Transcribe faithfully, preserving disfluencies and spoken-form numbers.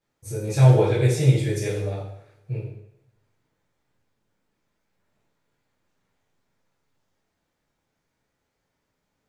你像我就跟心理学结合，嗯，